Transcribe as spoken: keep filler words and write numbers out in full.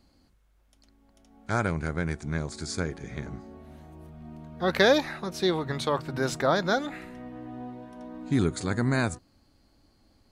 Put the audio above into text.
I don't have anything else to say to him. Okay, let's see if we can talk to this guy then. He looks like a math...